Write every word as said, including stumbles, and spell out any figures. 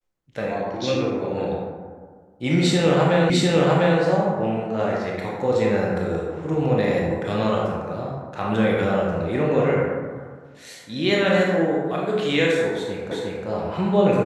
네, 아, 그거는 뭐, 네. 임신을 하면, 임신을 하면서 뭔가 이제 겪어지는 그 호르몬의 뭐 변화라든가, 감정의 변화라든가, 이런 거를 이해를 해도 완벽히 이해할 수 없으니까, 한 번은